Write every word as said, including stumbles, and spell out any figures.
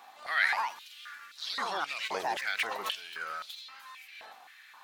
Alright. So you're holding up Patrick with the, uh...